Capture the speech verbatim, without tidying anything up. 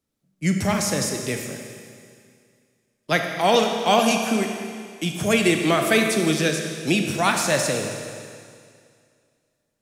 you process it different. Like all of, all he could equated my faith to was just me processing